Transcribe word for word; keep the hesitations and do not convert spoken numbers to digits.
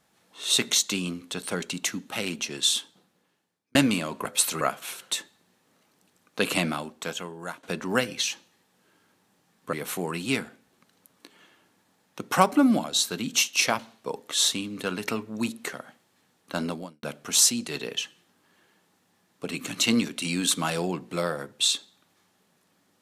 sixteen to thirty-two pages, mimeographed. They came out at a rapid rate, three or four a year. The problem was that each chapbook seemed a little weaker than the one that preceded it, but he continued to use my old blurbs.